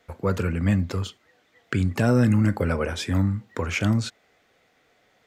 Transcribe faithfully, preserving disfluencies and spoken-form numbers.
Los cuatro elementos, pintada en una colaboración por Jans